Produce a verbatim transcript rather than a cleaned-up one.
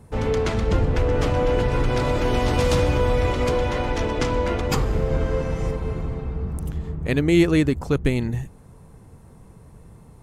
And immediately the clipping